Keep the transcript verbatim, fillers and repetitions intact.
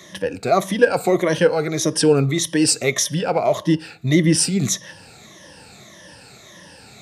Welt. Ja, viele erfolgreiche Organisationen wie SpaceX, wie aber auch die Navy Seals